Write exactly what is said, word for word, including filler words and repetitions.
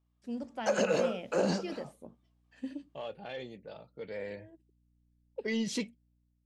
중독자였는데 다 치유됐어. 아, 다행이다. 그래. 의식